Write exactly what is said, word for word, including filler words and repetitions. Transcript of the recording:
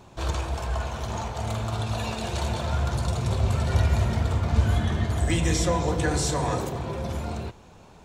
huit décembre quinze cent un.